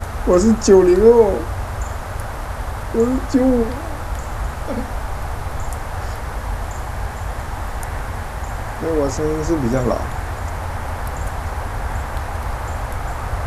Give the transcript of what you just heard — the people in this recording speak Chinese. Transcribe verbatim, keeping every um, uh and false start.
我是九零后，我是九五。所以我声音是比较老。